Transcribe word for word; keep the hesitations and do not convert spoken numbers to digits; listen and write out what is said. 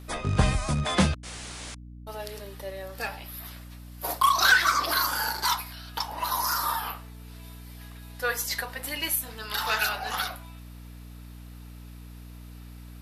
Cosa di l'interiore? Dai. То есть капиталистам не поради.